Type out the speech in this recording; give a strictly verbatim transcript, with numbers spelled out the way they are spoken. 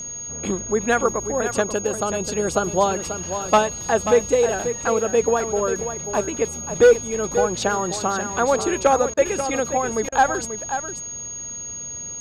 We've never before We've attempted never before this on Engineers Unplugged, Unplugged, but as big data, big data and with a big whiteboard, whiteboard I think it's I big think it's unicorn big challenge time. Challenge I want you to draw the biggest unicorn we've ever... We've ever